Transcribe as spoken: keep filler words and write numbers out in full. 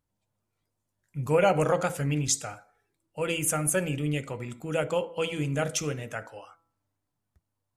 Gora borroka feminista, hori izan zen Iruñeko bilkurako oihu indartsuenetakoa.